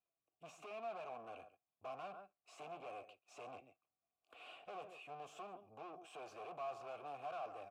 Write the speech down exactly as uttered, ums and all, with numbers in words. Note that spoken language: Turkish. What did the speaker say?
İsteyene ver onları. Bana seni gerek, seni. Evet, Yunus'un bu sözleri bazılarını herhalde